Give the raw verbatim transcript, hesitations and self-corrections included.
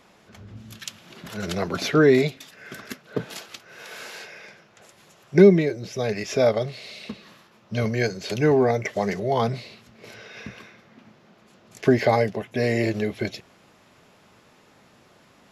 And number three, New Mutants ninety-seven, New Mutants, a new run twenty-one, Free Comic Book Day, New fifty.